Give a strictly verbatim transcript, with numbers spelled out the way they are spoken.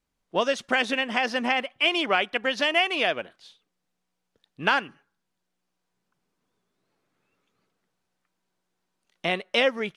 Well, this president hasn't had any right to present any evidence. None. And every